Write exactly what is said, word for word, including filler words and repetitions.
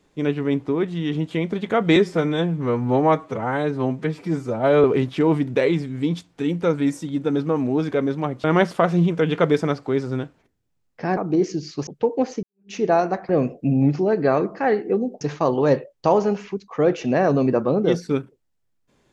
e na juventude e a gente entra de cabeça, né? V- Vamos atrás, vamos pesquisar. A gente ouve dez, vinte, trinta vezes seguida a mesma música, a mesma ritmo. É mais fácil a gente entrar de cabeça nas coisas, né? Cara, cabeça, se eu tô conseguindo tirar da cara, muito legal. E, cara, eu não. Você falou, é Thousand Foot Crutch, né? É o nome da banda? Isso.